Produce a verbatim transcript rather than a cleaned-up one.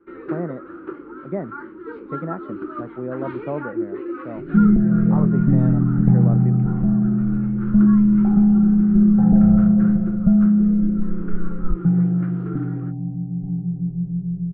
planet, again, taking action, like we all love to celebrate here. So, I'm a big fan. I'm sure a lot of people.